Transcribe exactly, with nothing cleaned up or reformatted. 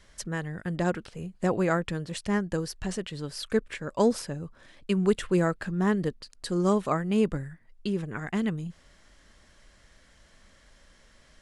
manner, undoubtedly, that we are to understand those passages of Scripture also in which we are commanded to love our neighbor, even our enemy.